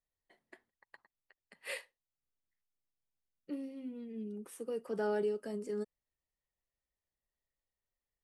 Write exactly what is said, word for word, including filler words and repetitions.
うん、すごいこだわりを感じます。